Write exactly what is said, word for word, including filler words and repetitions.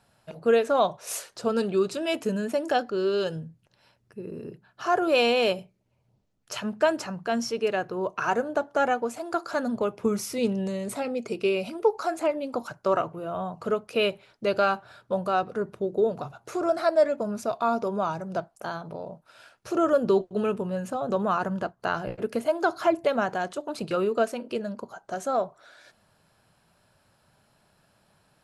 그래서 저는 요즘에 드는 생각은 그 하루에 잠깐 잠깐씩이라도 아름답다라고 생각하는 걸 볼 수 있는 삶이 되게 행복한 삶인 것 같더라고요. 그렇게 내가 뭔가를 보고 뭔가 푸른 하늘을 보면서 '아 너무 아름답다.' 뭐 푸르른 녹음을 보면서 '너무 아름답다.' 이렇게 생각할 때마다 쪼끔씩 여유가 생기는 것 같아서